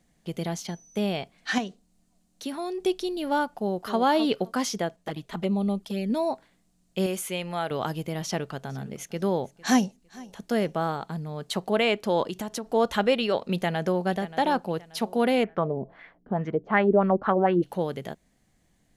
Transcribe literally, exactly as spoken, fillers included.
げてらっしゃって、はい。基本的にはこう可愛いお菓子だったり食べ物系の エーエスエムアール を上げてらっしゃる方なんですけど、はい。例えばあのチョコレート板チョコを食べるよみたいな動画だったらこうチョコレートの感じで茶色の可愛いコーデだ